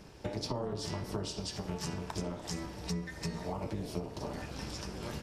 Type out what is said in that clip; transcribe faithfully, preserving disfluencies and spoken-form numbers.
Guitar is my first instrument, and uh, I want to be a fiddle player.